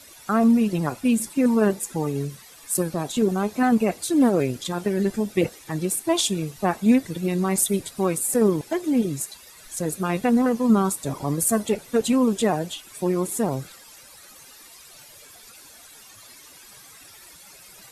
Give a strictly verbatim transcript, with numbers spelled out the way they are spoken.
I'm reading out these few words for you, so that you and I can get to know each other a little bit, and especially that you could hear my sweet voice. So, at least, says my venerable master on the subject, but you'll judge for yourself.